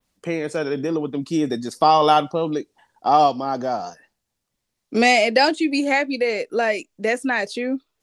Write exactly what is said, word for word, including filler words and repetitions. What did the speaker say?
parents out there dealing with them kids that just fall out in public. Oh my God. Man, don't you be happy that like that's not you?